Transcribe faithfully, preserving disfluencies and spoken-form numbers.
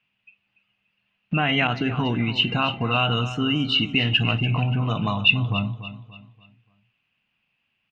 麦亚最后与其他普罗阿德斯一起变成了天空中的莽星团。